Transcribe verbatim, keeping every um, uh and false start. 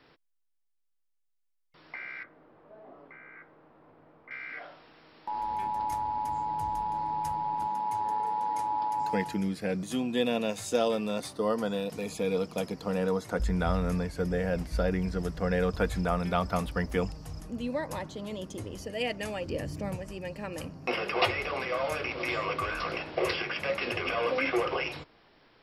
twenty-two News had zoomed in on a cell in the storm, and it, they said it looked like a tornado was touching down, and they said they had sightings of a tornado touching down in downtown Springfield. You weren't watching any T V, so they had no idea a storm was even coming. The tornado may already be on the ground. It's expected to develop shortly.